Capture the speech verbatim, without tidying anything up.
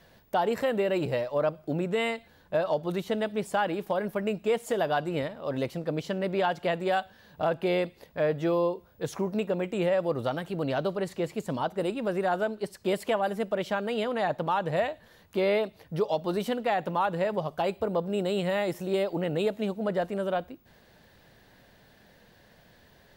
तारीखें दे रही है और अब उम्मीदें ऑपोजिशन ने अपनी सारी फॉरेन फंडिंग केस से लगा दी हैं और इलेक्शन कमीशन ने भी आज कह दिया कि जो स्क्रूटनी कमेटी है वो रोज़ाना की बुनियादों पर इस केस की समाअत करेगी। वज़ीर आज़म इस केस के हवाले से परेशान नहीं है, उन्हें एतमाद है कि जो ऑपोजिशन का एतमाद है वो हक़ाइक़ पर मबनी नहीं है, इसलिए उन्हें नहीं अपनी हुकूमत जाती नज़र आती।